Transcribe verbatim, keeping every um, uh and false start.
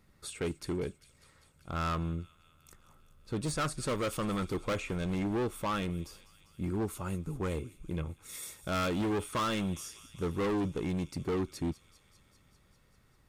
straight to it. Um, so just ask yourself that fundamental question, and you will find you will find the way. You know, uh, you will find the road that you need to go to